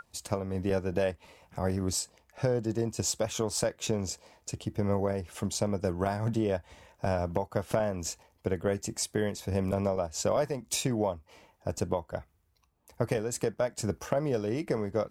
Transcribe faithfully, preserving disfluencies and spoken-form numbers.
was telling me the other day how he was herded into special sections to keep him away from some of the rowdier uh, Boca fans, but a great experience for him nonetheless. So I think two one uh, to Boca. Okay, let's get back to the Premier League, and we've got